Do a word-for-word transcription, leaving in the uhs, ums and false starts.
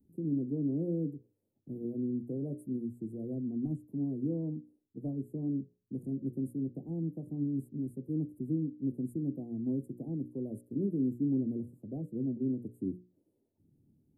כמנהגו נוהג, אני מתאר לעצמי שזה היה ממש כמו היום, דבר ראשון מכנסים את העם, ככה מספרים הכתובים, מכנסים את מועצת העם, את כל הזקנים, והם יושבים מול המלך החדש, והם אומרים לו תקשיב.